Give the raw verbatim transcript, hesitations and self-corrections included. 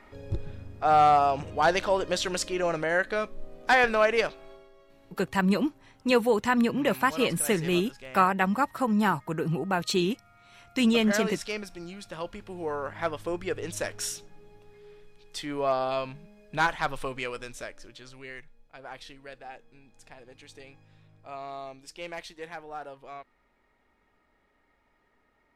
Um, why they called it Mister Mosquito in America? I have no idea. Cực tham nhũng, nhiều vụ tham nhũng được phát hiện xử lý có đóng góp không nhỏ của đội ngũ báo chí. Tuy nhiên trên thực to um, not have a phobia with insects, which is weird. I've actually read that, and it's kind of interesting. Um, this game actually did have a lot of um,